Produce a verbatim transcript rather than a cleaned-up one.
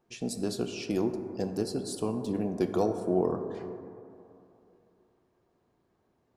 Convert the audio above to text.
Desert Shield and Desert Storm during the Gulf War.